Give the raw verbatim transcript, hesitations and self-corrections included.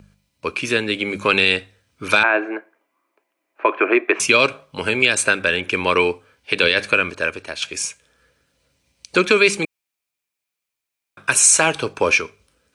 با کی زندگی میکنه، وزن، فاکتورهای بسیار مهمی هستن برای اینکه ما رو هدایت کنن به طرف تشخیص. دکتر ویس میگه از سر تا پاشو